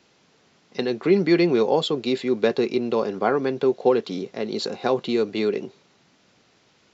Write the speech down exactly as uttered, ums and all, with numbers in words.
And a green building will also give you better indoor environmental quality and is a healthier building.